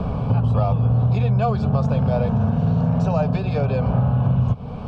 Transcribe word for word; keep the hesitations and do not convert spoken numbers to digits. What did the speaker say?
Absolutely. From. He didn't know he was a Mustang medic until I videoed him